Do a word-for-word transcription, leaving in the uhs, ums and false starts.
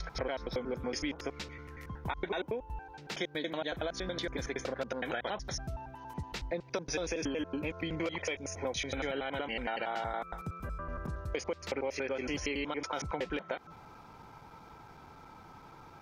lo hemos visto. Algo que me llama la atención es que está tratando de mapas. Entonces el Windows no funciona de la manera pues por decirlo así más completa.